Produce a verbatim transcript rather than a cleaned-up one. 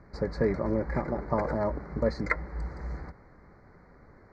So too, but I'm going to cut that part out, basically